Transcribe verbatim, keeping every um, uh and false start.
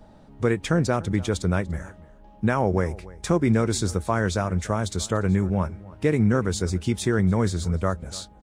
But it turns out to be just a nightmare. Now awake, Toby notices the fire's out and tries to start a new one, getting nervous as he keeps hearing noises in the darkness.